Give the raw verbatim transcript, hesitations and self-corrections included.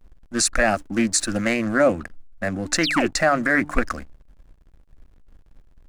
This path leads to the main road and will take you to town very quickly.